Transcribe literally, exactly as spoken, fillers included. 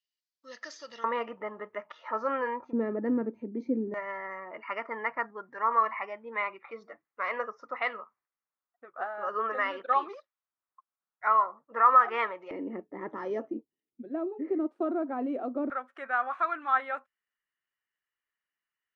وهي قصة درامية جدًا بتبكّي، أظن إن أنتِ ما ما دام ما بتحبيش ال الحاجات النكد والدراما والحاجات دي ما يعجبكيش ده، مع إن قصته حلوة، بس تبقى أظن ما فيلم يعجبكيش. درامي؟ آه، دراما جامد يعني هت هتعيّطي. لأ ممكن أتفرّج عليه، أجرّب كده وأحاول ما أعيّطش.